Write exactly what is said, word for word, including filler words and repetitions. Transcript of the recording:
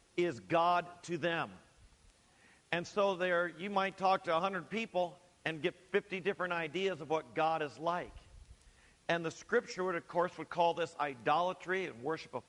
is God to them. And so there, you might talk to a hundred people and get fifty different ideas of what God is like. And the Scripture, would, of course, would call this idolatry and worship of